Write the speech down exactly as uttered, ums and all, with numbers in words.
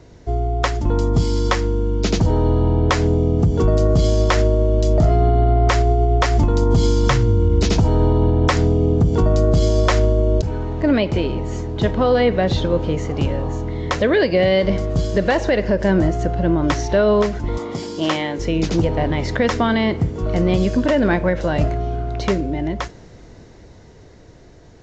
Gonna make these Chipotle vegetable quesadillas. They're really good. The best way to cook them is to put them on the stove, and so you can get that nice crisp on it, and then you can put it in the microwave for like two minutes.